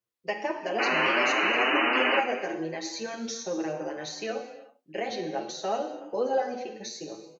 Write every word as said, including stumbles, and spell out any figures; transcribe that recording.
De cap de les maneres podrà contindre determinacions sobre ordenació, règim del sòl o de l'edificació.